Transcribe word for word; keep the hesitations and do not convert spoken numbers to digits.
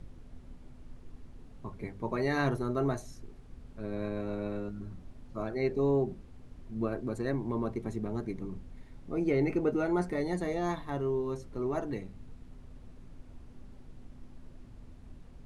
Oke, pokoknya harus nonton Mas. Eh, soalnya itu buat buat saya memotivasi banget gitu. Oh iya, ini kebetulan Mas kayaknya saya harus keluar deh.